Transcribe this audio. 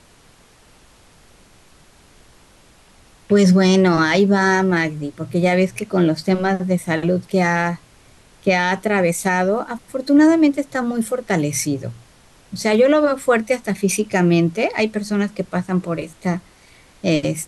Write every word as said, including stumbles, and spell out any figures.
Pues bueno, ahí va Magdi, porque ya ves que con los temas de salud que ha, que ha atravesado, afortunadamente está muy fortalecido. O sea, yo lo veo fuerte hasta físicamente. Hay personas que pasan por esta